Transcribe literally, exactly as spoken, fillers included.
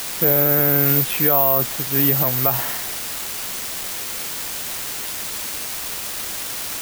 真需要持之以恒吧。